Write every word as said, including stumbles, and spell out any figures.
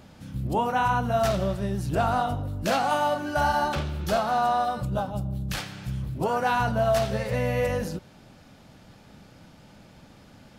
What I love is love, love, love, love, love. What I love is